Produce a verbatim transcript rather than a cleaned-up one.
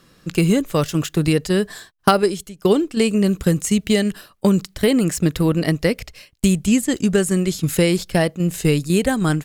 und Gehirnforschung studierte, habe ich die grundlegenden Prinzipien und Trainingsmethoden entdeckt, die diese übersinnlichen Fähigkeiten für jedermann